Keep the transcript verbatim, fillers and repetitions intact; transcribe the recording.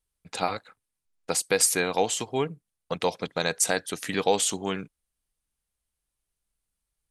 Tag das Beste rauszuholen und auch mit meiner Zeit so viel rauszuholen,